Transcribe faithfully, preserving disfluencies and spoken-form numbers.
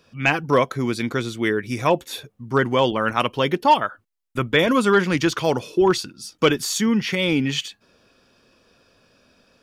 Matt Brook, who was in Chris is Weird, he helped Bridwell learn how to play guitar. The band was originally just called Horses, but it soon changed.